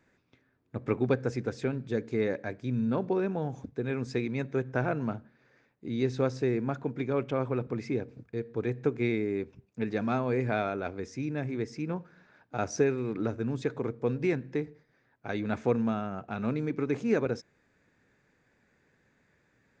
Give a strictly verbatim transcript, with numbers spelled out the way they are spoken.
Nos preocupa esta situación ya que aquí no podemos tener un seguimiento de estas armas y eso hace más complicado el trabajo de las policías. Es por esto que el llamado es a las vecinas y vecinos a hacer las denuncias correspondientes. Hay una forma anónima y protegida para